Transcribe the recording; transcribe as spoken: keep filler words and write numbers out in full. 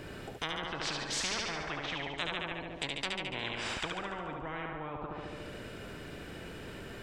Honest and sincere athletes you will ever meet in any game. The one and only Brian Boyle.